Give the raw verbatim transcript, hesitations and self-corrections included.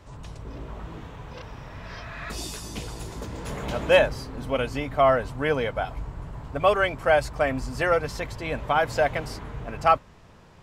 Now this is what a Z-car is really about. The Motoring Press claims zero to sixty in five seconds, and a top